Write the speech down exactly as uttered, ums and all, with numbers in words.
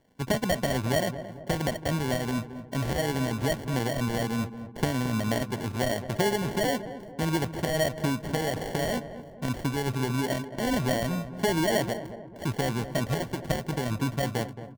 We talk about that as well. Talk about underwriting and how we're going to address some of the underwriting currently in the market as well. So first things first, I'm going to give a shout out to Claire Fair, and she gave us a review on Amazon for the other. She says it's fantastic, practical, and detailed book.